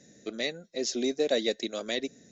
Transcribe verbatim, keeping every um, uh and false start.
Actualment és líder a Llatinoamèrica.